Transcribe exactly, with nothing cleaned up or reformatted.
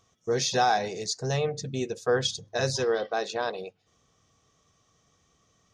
Rushdie is claimed to be the first Azerbaijani